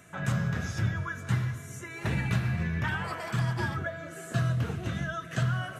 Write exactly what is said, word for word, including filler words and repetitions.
She was deceived. Now the race up the hill comes.